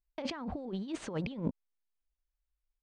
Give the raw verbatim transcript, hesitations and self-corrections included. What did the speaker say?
的账户已锁定。